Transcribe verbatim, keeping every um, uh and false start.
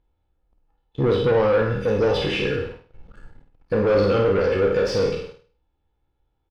He was born in Gloucestershire and was an undergraduate at Saint